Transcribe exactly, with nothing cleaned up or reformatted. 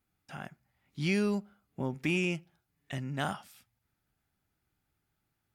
time. You will be enough.